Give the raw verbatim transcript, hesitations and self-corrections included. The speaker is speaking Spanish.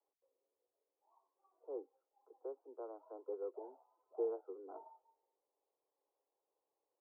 Kate, que está sentada enfrente de O'Kane, ciega sus manos.